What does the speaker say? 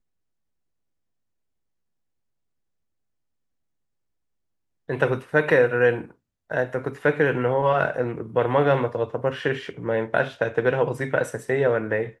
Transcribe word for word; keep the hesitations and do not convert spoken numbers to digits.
انت كنت فاكر ان انت كنت فاكر ان هو البرمجة ما تعتبرش ش- ما ينفعش تعتبرها وظيفة أساسية ولا ايه؟